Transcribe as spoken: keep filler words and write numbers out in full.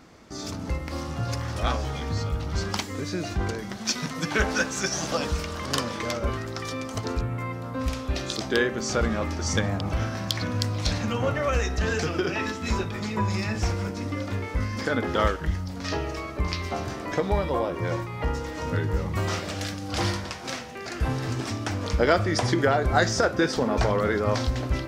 Wow. This is big. This is like... Oh my god. So Dave is setting up the stand. No wonder why they do this. They just need a pain in the ass to put together. It's kind of dark. Come more in the light, yeah. There you go. I got these two guys. I set this one up already though.